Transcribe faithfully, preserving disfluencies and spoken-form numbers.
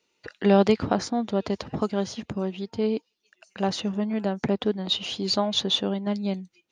Leur décroissance doit être progressive pour éviter la survenue d'un plateau d'insuffisance sur une alien.